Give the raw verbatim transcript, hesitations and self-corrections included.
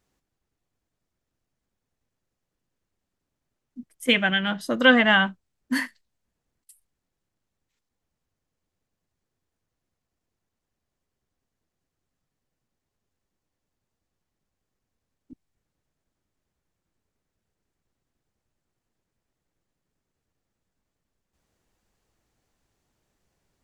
Sí, para nosotros era...